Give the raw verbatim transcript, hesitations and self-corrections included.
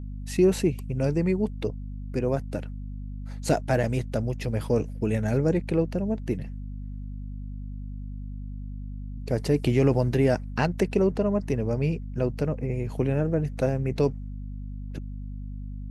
sí o sí, y no es de mi gusto, pero va a estar. O sea, para mí está mucho mejor Julián Álvarez que Lautaro Martínez. ¿Cachai? Que yo lo pondría antes que Lautaro Martínez. Para mí, Lautaro, eh, Julián Álvarez está en mi top